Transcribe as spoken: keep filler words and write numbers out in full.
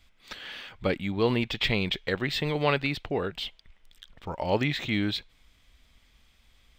But you will need to change every single one of these ports for all these queues